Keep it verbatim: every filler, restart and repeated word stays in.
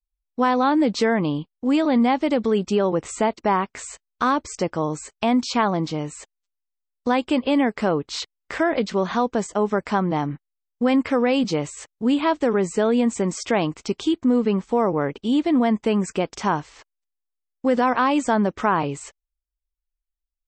While on the journey, we'll inevitably deal with setbacks, obstacles, and challenges. Like an inner coach, courage will help us overcome them. When courageous, we have the resilience and strength to keep moving forward even when things get tough. With our eyes on the prize,